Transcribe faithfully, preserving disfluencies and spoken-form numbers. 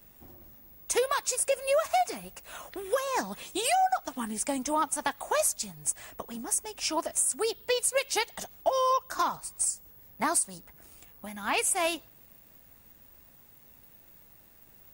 Too much is giving you a headache? Well, you're not the one who's going to answer the questions, but we must make sure that Sweep beats Richard at all costs. Now, Sweep, when I say